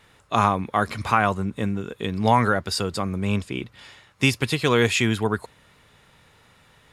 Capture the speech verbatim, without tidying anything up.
um, are compiled in in, the, in longer episodes on the main feed. These particular issues were recorded